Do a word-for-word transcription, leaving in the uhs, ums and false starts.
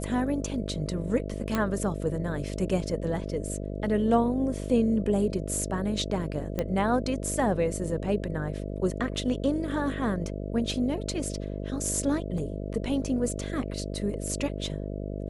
It's her intention to rip the canvas off with a knife to get at the letters, and a long, thin-bladed Spanish dagger that now did service as a paper knife was actually in her hand when she noticed how slightly the painting was tacked to its stretcher.